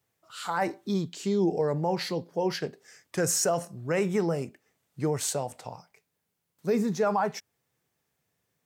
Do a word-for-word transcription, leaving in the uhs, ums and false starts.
high E Q or emotional quotient to self-regulate your self-talk. Ladies and gentlemen, I